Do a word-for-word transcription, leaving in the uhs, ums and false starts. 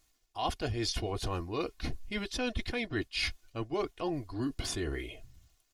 After his wartime work, he returned to Cambridge and worked on group theory.